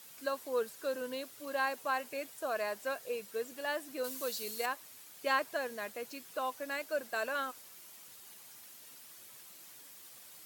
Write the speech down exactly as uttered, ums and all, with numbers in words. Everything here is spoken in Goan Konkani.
इतलो फोर्स करूनय पुराय पार्टेंत सोऱ्याचो एकच ग्लास घेवन बशिल्ल्या त्या तरणाट्याची तोखणाय करतालों हांव.